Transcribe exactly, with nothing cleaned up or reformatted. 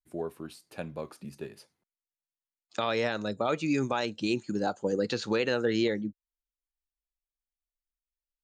for for ten bucks these days. Oh yeah, and like, why would you even buy a GameCube at that point? Like, just wait another year and you